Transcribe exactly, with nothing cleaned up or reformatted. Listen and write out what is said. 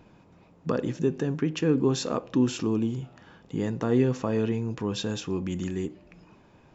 But if the temperature goes up too slowly the entire firing process will be delayed